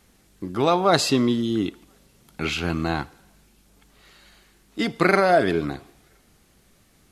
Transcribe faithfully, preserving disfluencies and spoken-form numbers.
Глава семьи – жена. И правильно.